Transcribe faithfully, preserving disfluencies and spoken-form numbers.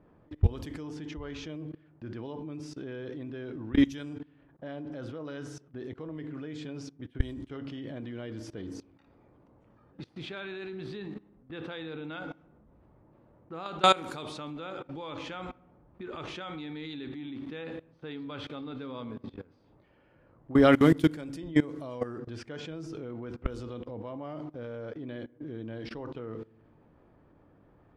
political situation, the developments uh, in the region, and as well as the economic relations between Turkey and the United States. İstişarelerimizin detaylarına daha dar kapsamda bu akşam bir akşam yemeğiyle birlikte Sayın Başkan'la devam edeceğiz. We are going to continue our discussions uh, with President Obama uh, in a in a shorter